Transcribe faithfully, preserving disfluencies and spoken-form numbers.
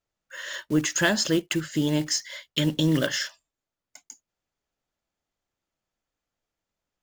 which translate to Phoenix in English.